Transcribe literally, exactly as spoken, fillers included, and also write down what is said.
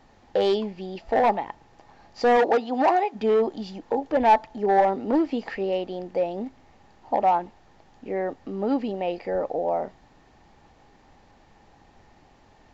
A V format. So what you want to do is you open up your movie creating thing. Hold on. Your movie maker or